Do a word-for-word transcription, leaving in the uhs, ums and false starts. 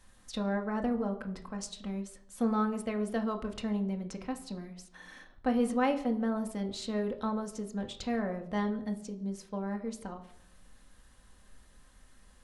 Store rather welcomed questioners, so long as there was the hope of turning them into customers, but his wife and Millicent showed almost as much terror of them as did Miss Flora herself.